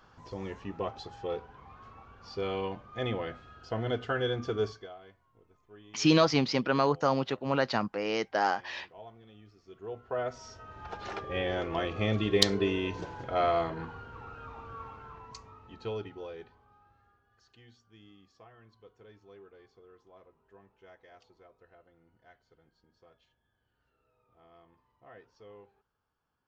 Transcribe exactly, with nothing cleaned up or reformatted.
It's only a few bucks a foot. So, anyway, so I'm going to turn it into this guy. With the three... Sí, no, siempre me ha gustado mucho como la champeta. And all I'm going to use is the drill press and my handy dandy um, utility blade. Excuse the sirens, but today's Labor Day, so there's a lot of drunk jackasses out there having accidents and such. Um, all right, so